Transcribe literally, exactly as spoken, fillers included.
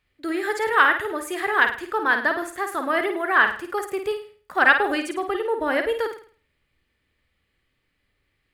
ଦୁଇହଜାର ଆଠ ମସିହାର ଆର୍ଥିକ ମାନ୍ଦାବସ୍ଥା ସମୟରେ ମୋର ଆର୍ଥିକ ସ୍ଥିତି ଖରାପ ହୋଇଯିବ ବୋଲି ମୁଁ ଭୟଭୀତ।